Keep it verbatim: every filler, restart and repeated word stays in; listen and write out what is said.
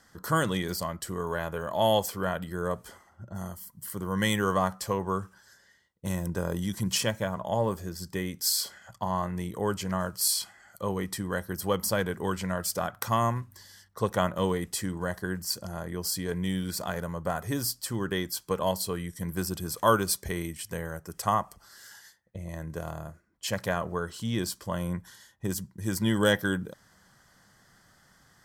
or currently is on tour rather, all throughout Europe uh, for the remainder of October. And uh, you can check out all of his dates on the Origin Arts O A two Records website at origin arts dot com. Click on O A two Records. Uh, you'll see a news item about his tour dates, but also you can visit his artist page there at the top and uh, check out where he is playing. His his new record,